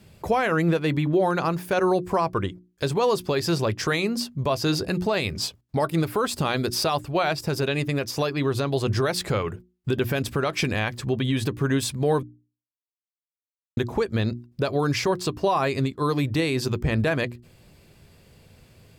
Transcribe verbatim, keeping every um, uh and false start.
requiring that they be worn on federal property, as well as places like trains, buses, and planes, marking the first time that Southwest has had anything that slightly resembles a dress code. The Defense Production Act will be used to produce more equipment that were in short supply in the early days of the pandemic,